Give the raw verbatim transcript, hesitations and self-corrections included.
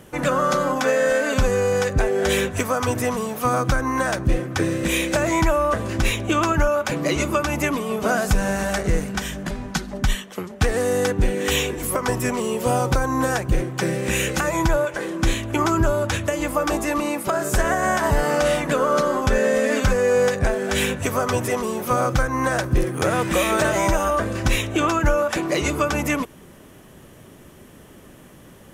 Go away, if I'm meeting me for Ghana, baby. I know, you know, that if I'm meeting me for Zaya, baby. If I'm meeting me for Ghana, baby. I know, you know, that if I'm meeting me for Zaya, go away, if I'm meeting me for Ghana, baby. I know, you know, that if I'm meeting me.